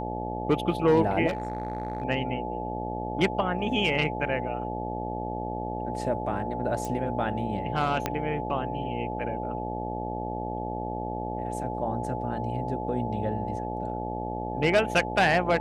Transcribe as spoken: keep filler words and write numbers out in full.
कुछ कुछ लोगों की नहीं नहीं ये पानी ही है एक तरह का। अच्छा पानी मतलब असली में पानी ही है। हाँ असली में पानी है एक तरह का। ऐसा कौन सा पानी है जो कोई निगल नहीं सकता? निगल सकता है बट